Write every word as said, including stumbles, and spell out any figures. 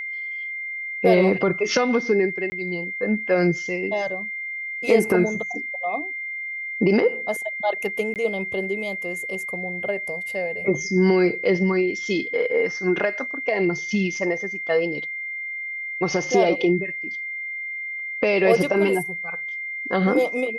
eh, Claro, porque somos un emprendimiento. Entonces, claro. Y es como un entonces, reto, sí. ¿no? Dime. Hacer marketing de un emprendimiento es, es como un reto, chévere. Es muy, es muy, sí, eh, es un reto porque además sí se necesita dinero. O sea, sí hay Claro. que invertir, pero eso Oye, también pues hace parte. Ajá. me, me,